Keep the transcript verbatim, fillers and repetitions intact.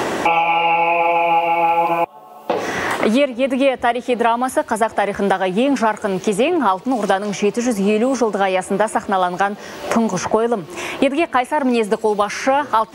Ер едіге тарихи драмасы қазақ тарихындағы ең жарқын кезең Алтын Орданың жеті жүз елу жылдығы аясында сахналанған тұңғыш қойылым. Едіге қайсар мінезді қолбасшы